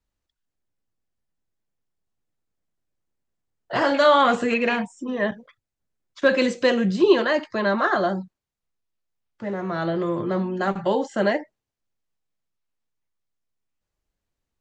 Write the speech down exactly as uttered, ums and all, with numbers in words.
Ah, nossa, que gracinha. Tipo aqueles peludinhos, né? Que põe na mala? Põe na mala, no, na, na bolsa, né?